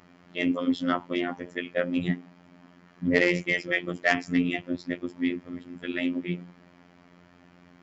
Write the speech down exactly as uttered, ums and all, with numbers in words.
ये इन्फॉर्मेशन आपको यहाँ पे फिल करनी है। मेरे इस केस में कुछ टैक्स नहीं है तो इसलिए कुछ भी इन्फॉर्मेशन फिल नहीं होगी।